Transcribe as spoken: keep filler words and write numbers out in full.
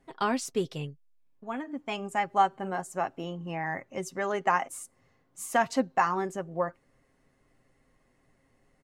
are speaking. One of the things I've loved the most about being here is really that it's such a balance of work